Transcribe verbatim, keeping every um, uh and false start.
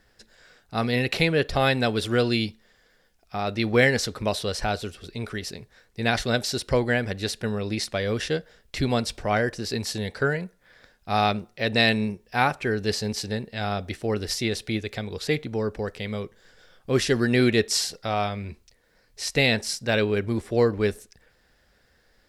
Um, and it came at a time that was really, uh, the awareness of combustible hazards was increasing. The National Emphasis Program had just been released by OSHA two months prior to this incident occurring. Um, and then after this incident, uh, before the C S B, the Chemical Safety Board report came out, OSHA renewed its um, stance that it would move forward with